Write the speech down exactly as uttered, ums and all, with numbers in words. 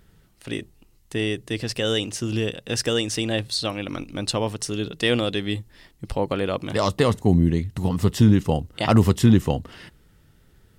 fordi det, det kan skade en, tidligere, skade en senere i sæsonen, eller man, man topper for tidligt, og det er jo noget af det, vi, vi prøver at gå lidt op med. Det er også, det er også god myte, ikke? Du kommer for tidlig form. Ja. Er du for tidlig form?